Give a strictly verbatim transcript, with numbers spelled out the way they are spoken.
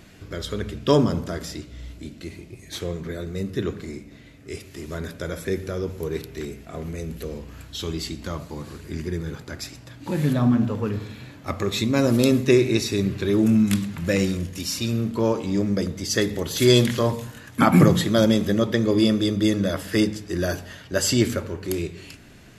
Personas que toman taxi y que son realmente los que este, van a estar afectados por este aumento solicitado por el gremio de los taxistas. ¿Cuál es el aumento, Julio? Aproximadamente es entre un veinticinco y un veintiséis por ciento, aproximadamente. No tengo bien, bien, bien la, fe, la, la cifra porque